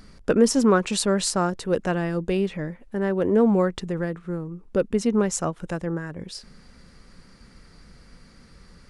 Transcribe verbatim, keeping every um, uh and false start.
But Missus Montresor saw to it that I obeyed her, and I went no more to the Red Room, but busied myself with other matters.